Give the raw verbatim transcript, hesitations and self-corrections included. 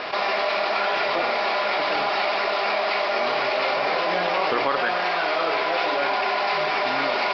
Pero fuerte.